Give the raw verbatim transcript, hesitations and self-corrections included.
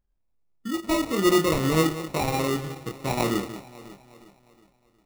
You post a little bit of low quality, quality